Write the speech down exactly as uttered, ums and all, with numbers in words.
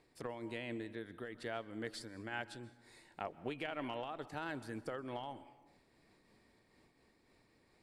throwing game. They did a great job of mixing and matching. Uh, we got them a lot of times in third and long.